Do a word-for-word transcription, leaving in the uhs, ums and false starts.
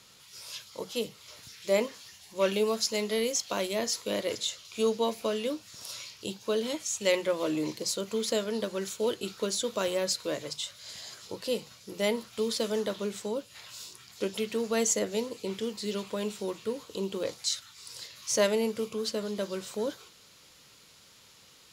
Okay, then volume of cylinder is pi are square H, cube of volume equal है cylinder volume के, सो to seven double four equals to pi are square H. Okay, then to seven double four twenty two by seven into zero point four two into H. Seven into two seven double four